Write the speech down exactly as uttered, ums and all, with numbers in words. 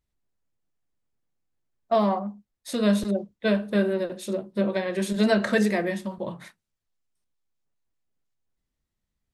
嗯，是的，是的，对对对对，是的，对我感觉就是真的科技改变生活。